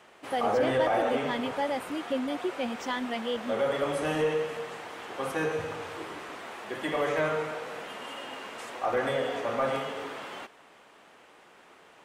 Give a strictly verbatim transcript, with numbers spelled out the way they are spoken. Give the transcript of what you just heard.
परिचय पत्र दिखाने पर असली किन्नर की पहचान रहेगी। नगर निगम से उपस्थित डिप्टी कमिश्नर आदरणीय शर्मा जी,